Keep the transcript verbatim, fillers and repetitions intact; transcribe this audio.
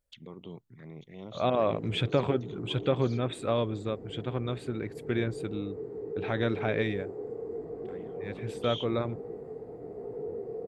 برضو يعني هي نفس اه الحاجة، مش بس هتاخد مش different هتاخد ways. نفس اه بالظبط، مش هتاخد نفس الاكسبيرينس، الحاجة الحقيقية. أيوة هي تحسها مظبوط. كلها